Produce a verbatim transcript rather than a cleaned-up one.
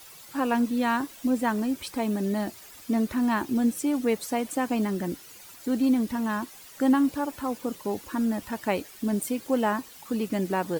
फालांगिया मोजाङै फिथाइ मोननो नोंथाङा मोनसे वेबसाइट जागायनांगोन। जुदि नोंथाङा गोनांथार थावफोरखौ फाननो थाखाय मोनसे गला खुलिगोनब्लाबो।